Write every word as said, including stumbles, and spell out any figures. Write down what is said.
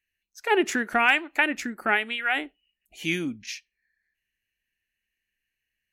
It's kind of true crime, kind of true crimey, right? Huge.